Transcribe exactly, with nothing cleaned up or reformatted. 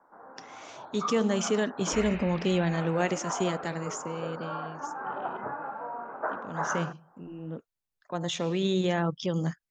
¿Y qué onda? ¿Hicieron, hicieron como que iban a lugares así, atardeceres, eh, tipo, no sé, no- cuando llovía o qué onda?